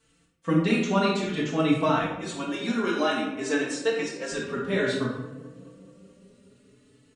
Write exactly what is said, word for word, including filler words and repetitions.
From day twenty-two to twenty-five is when the uterine lining is at its thickest as it prepares for